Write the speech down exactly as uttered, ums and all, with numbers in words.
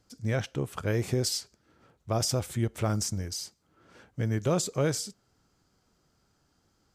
nährstoffreiches Wasser für Pflanzen ist. Wenn ich das alles